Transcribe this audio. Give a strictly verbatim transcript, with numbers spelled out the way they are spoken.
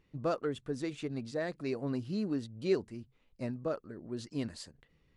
Butler's position exactly, only he was guilty and Butler was innocent.